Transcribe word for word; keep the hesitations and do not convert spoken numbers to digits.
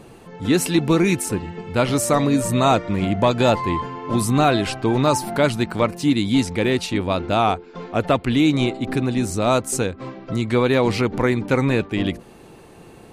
Если бы рыцари, даже самые знатные и богатые, узнали, что у нас в каждой квартире есть горячая вода, отопление и канализация, не говоря уже про интернет и электричество,